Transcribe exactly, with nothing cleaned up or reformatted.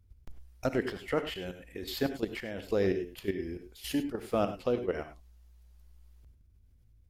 Under construction is simply translated to Superfund Playground.